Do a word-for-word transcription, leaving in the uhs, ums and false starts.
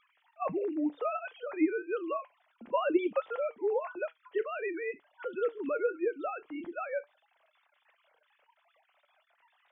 ابو موسیٰ اشعری رضی اللہ والی بصرت عالم کے بارے میں حضرت عمر رضی اللہ کی ہدایت